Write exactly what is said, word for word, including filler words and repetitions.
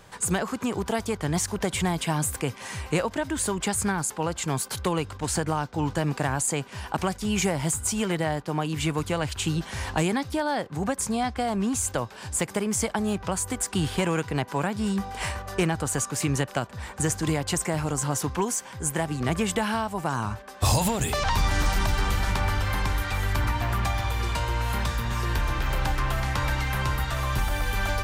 Jsme ochotni utratit neskutečné částky. Je opravdu současná společnost tolik posedlá kultem krásy a platí, že hezcí lidé to mají v životě lehčí a je na těle vůbec nějaké místo, se kterým si ani plastický chirurg neporadí? I na to se zkusím zeptat. Ze studia Českého rozhlasu Plus zdraví Naděžda Hávová. Hovory.